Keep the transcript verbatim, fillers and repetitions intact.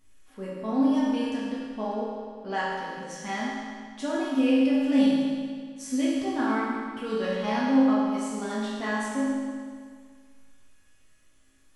With only a bit of the pole left in his hand, Johnny gave the fling, slipped an arm through the handle of his lunch basket,